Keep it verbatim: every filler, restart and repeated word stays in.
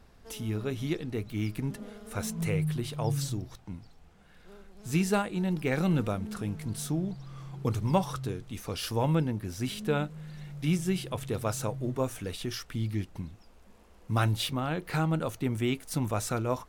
Tiere hier in der Gegend fast täglich aufsuchten. Sie sah ihnen gerne beim Trinken zu und mochte die verschwommenen Gesichter, die sich auf der Wasseroberfläche spiegelten. Manchmal kamen auf dem Weg zum Wasserloch